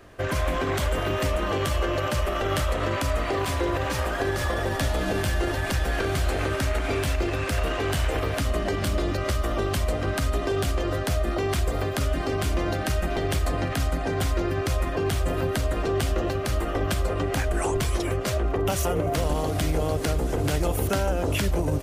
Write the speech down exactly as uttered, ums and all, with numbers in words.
قسم دادی آدم نیافته کی بود